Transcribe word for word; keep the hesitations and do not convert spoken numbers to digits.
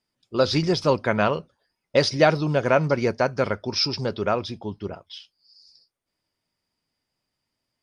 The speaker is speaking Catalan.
Les illes del canal és llar d'una gran varietat de recursos naturals i culturals.